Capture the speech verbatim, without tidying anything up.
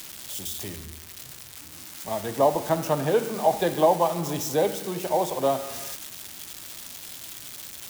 System. Ja, der Glaube kann schon helfen, auch der Glaube an sich selbst durchaus, oder